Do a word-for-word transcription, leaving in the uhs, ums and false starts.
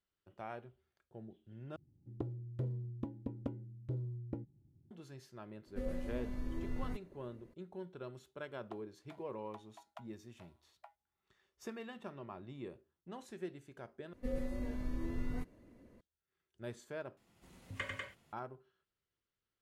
comentário como não dos ensinamentos evangélicos, de quando em quando encontramos pregadores rigorosos e exigentes. Semelhante anomalia não se verifica apenas na esfera, claro,